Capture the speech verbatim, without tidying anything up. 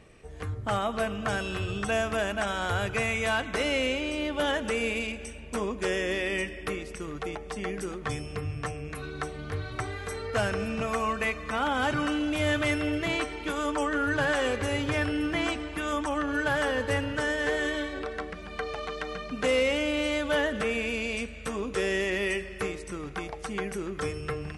அவன் நல்லவனாகையால் தேவனே புகழ்த்தி സ്തുതിച്ചിടുവിൻ. തന്നോടെ കാരുണ്യം എന്നേക്കുമുള്ളത് എന്നേക്കുമുള്ളതെന്ന് ദേവനേ പുകഴ്ത്തി സ്തുതിച്ചിടുവിൻ.